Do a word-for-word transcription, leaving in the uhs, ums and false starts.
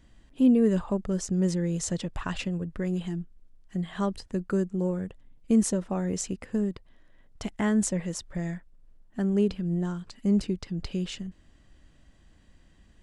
He knew the hopeless misery such a passion would bring him, and helped the good Lord, in so far as he could, to answer his prayer, and lead him not into temptation.